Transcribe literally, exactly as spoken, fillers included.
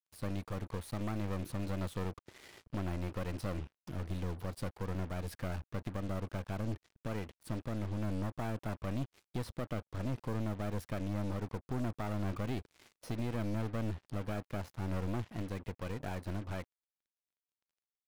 सैनिकहरूको सम्मान एवं सम्झना स्वरूप मनाइने गरिन्छ। अघिल्लो वर्ष कोरोना भाइरसका प्रतिबन्धहरूका कारण परेड सम्पन्न हुन नपाए तापनि यसपटक भने कोरोना भाइरसका नियमहरूको पूर्ण पालना गरी सिडनी र मेलबर्न लगायतका स्थानहरूमा एन्जाइटी परेड आयोजना भएको